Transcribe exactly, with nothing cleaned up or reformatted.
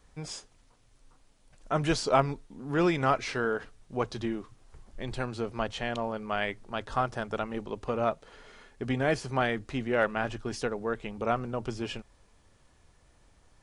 I'm just I'm really not sure what to do in terms of my channel and my my content that I'm able to put up. It'd be nice if my P V R magically started working, but I'm in no position